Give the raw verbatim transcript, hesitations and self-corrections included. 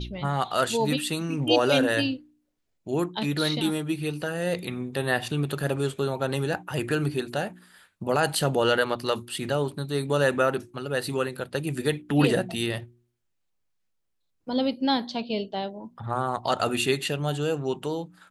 बीच में। हाँ, वो भी अर्शदीप सिंह टी बॉलर है। ट्वेंटी। वो टी ट्वेंटी अच्छा। में भी खेलता है, इंटरनेशनल में तो खैर अभी उसको मौका नहीं मिला, आईपीएल में खेलता है। बड़ा अच्छा बॉलर है, मतलब सीधा उसने तो एक बॉल एक बार मतलब ऐसी बॉलिंग करता है कि विकेट टूट खेलता है, जाती है। मतलब इतना अच्छा खेलता है वो। हाँ, और अभिषेक शर्मा जो है वो तो